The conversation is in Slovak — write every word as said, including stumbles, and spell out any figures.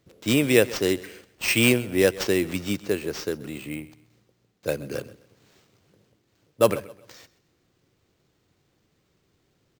Tým viacej, čím viacej vidíte, že se blíží ten den. Dobre.